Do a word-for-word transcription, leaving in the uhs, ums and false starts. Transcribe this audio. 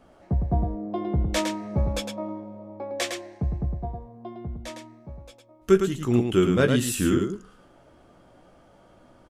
Petit conte malicieux.